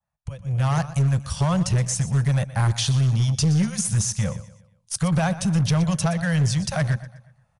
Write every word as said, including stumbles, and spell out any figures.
but not in the context that we're going to actually need to use the skill. Let's go back to the jungle tiger and zoo tiger.